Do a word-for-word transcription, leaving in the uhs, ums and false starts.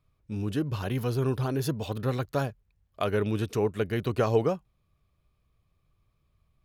مجھے بھاری وزن اٹھانے سے بہت ڈر لگتا ہے۔ اگر مجھے چوٹ لگ گئی تو کیا ہوگا؟